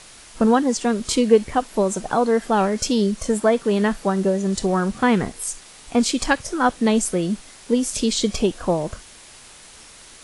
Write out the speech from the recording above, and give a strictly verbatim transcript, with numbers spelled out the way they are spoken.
When one has drunk two good cupfuls of elderflower tea, 'tis likely enough one goes into warm climates, and she tucked him up nicely, lest he should take cold.